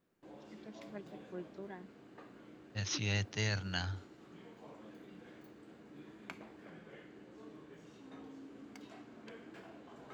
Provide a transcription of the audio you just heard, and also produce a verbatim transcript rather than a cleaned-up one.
Esto hace falta cultura. La ciudad eterna.